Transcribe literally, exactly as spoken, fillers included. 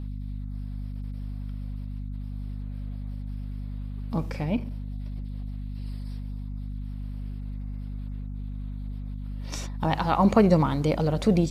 Ok. Vabbè, allora, ho un po' di domande. Allora, tu dici